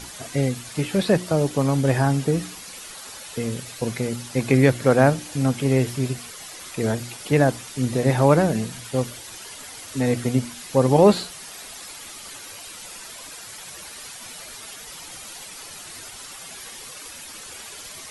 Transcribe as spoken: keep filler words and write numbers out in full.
Eh, que yo haya estado con hombres antes, eh, porque he querido explorar, no quiere decir que, va- que quiera interés ahora. Eh, yo me definí por vos.